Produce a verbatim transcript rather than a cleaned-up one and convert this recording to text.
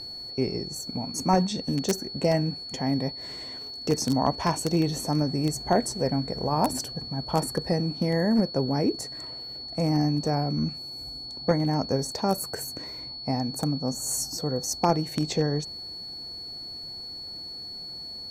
is won't smudge, and just again trying to give some more opacity to some of these parts so they don't get lost with my Posca pen here with the white, and um, bringing out those tusks and some of those sort of spotty features.